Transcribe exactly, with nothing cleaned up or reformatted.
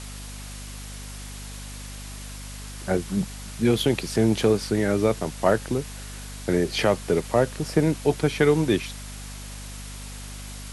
Yani diyorsun ki senin çalıştığın yer zaten farklı. Hani şartları farklı. Senin o taşeronu değiştir.